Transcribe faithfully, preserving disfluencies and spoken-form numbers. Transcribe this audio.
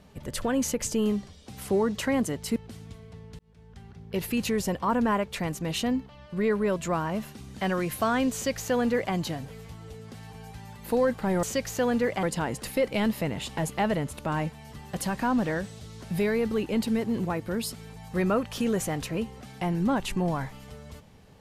The twenty sixteen Ford Transit two. It features an automatic transmission, rear-wheel drive, and a refined six-cylinder engine. Ford prioritized six-cylinder advertised fit and finish as evidenced by a tachometer, variably intermittent wipers, remote keyless entry, and much more.